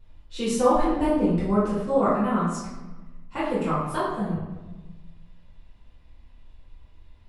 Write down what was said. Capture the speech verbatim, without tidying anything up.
She saw him bending toward the floor and asked, "Have you dropped something?"